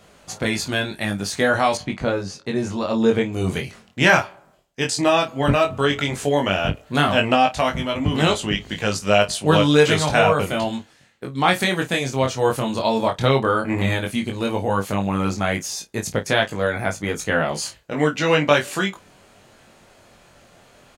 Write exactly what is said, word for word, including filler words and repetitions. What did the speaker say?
basement and the Scare House because it is a living movie. Yeah. It's not, we're not breaking format no. and not talking about a movie nope. this week because that's we're what living just a horror happened. Film. My favorite thing is to watch horror films all of October, mm-hmm. and if you can live a horror film one of those nights, it's spectacular and it has to be at Scare House. And we're joined by freak